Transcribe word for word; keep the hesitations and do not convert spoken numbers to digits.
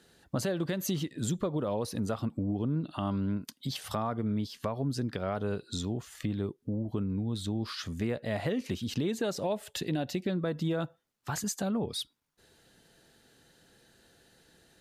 Marcel, du kennst dich super gut aus in Sachen Uhren. Ähm, ich frage mich, warum sind gerade so viele Uhren nur so schwer erhältlich? Ich lese das oft in Artikeln bei dir. Was ist da los?